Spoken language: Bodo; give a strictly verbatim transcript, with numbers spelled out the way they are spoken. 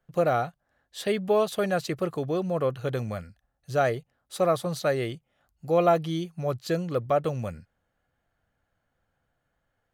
फोरा शैब सन्यासिफोरखौबो मदद होदोंमोन जाय सरासनस्रायै गलागी-मठजों लोब्बा दंमोन।